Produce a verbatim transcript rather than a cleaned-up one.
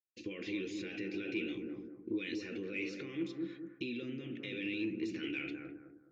Sports Illustrated Latino, When Saturday Comes y London Evening Standard.